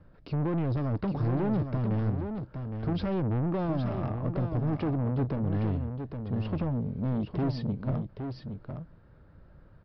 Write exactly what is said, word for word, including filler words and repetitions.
김건희 여사가 어떤 관련이 있다면 둘 사이에 뭔가 어떤 법률적인 문제 때문에 지금 소송이 돼 있으니까